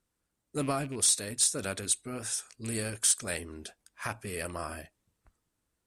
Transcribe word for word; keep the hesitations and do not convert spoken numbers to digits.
The Bible states that at his birth Leah exclaimed, Happy am I!